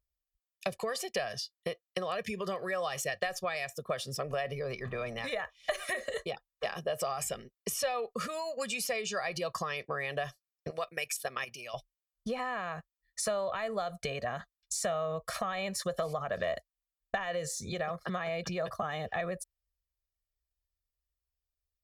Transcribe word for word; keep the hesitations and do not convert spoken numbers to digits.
Of course it does. It, and a lot of people don't realize that. That's why I asked the question. So I'm glad to hear that you're doing that. Yeah. yeah. Yeah. That's awesome. So who would you say is your ideal client, Miranda? And what makes them ideal? Yeah. So I love data. So clients with a lot of it. That is, you know, my ideal client. I would